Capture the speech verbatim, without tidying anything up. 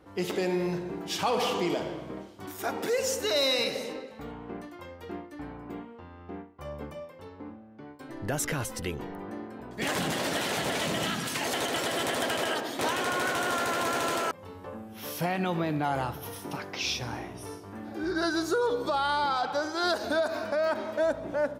Ich bin Schauspieler. Verpiss dich! Das Casting. Phänomenaler Fuck-Scheiß. Das ist so wahr. Das ist